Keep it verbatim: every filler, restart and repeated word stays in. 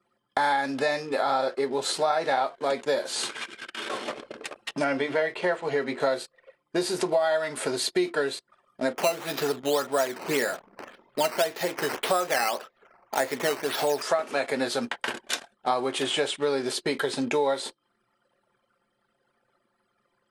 and then uh, it will slide out like this. Now I'm being very careful here because this is the wiring for the speakers, and it plugs into the board right here. Once I take this plug out, I can take this whole front mechanism, uh, which is just really the speakers and doors,